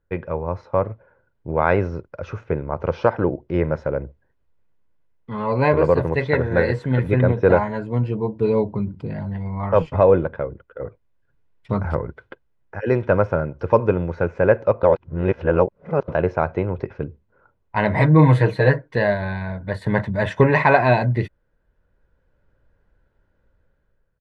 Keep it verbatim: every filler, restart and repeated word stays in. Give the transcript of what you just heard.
او هسهر وعايز اشوف فيلم، هترشح له ايه مثلا؟ آه، والله ولا بس برضه مفيش حاجه في افتكر دماغك؟ اسم اديك الفيلم بتاع امثله. انا سبونج بوب ده، وكنت يعني طب معرفش. هقول لك هقول لك هقول لك اتفضل. هقول لك هل انت مثلا تفضل المسلسلات اكتر من الافلام؟ لو اتفرجت عليه ساعتين وتقفل. انا بحب المسلسلات آه، بس ما تبقاش كل حلقة قد